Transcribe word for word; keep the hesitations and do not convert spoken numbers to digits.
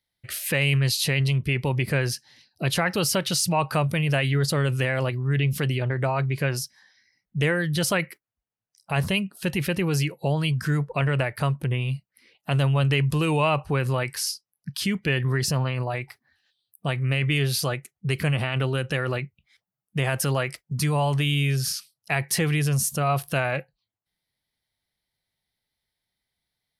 fame is changing people, because Attract was such a small company that you were sort of there like rooting for the underdog, because they're just like, I think fifty fifty was the only group under that company. And then when they blew up with like Cupid recently, like like maybe it's just like they couldn't handle it. They were like, they had to like do all these activities and stuff that